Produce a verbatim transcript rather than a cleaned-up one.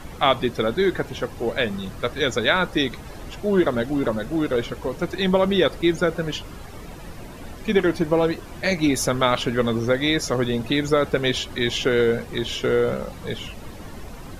update-eled őket, és akkor ennyi. Tehát ez a játék, és újra, meg újra, meg újra, és akkor... Tehát én valami ilyet képzeltem, és kiderült, hogy valami egészen máshogy van az az egész, ahogy én képzeltem, és... és, és, és, és